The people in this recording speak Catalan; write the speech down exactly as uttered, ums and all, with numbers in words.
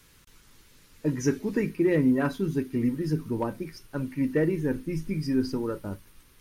Executa i crea enllaços d'equilibris acrobàtics amb criteris artístics i de seguretat.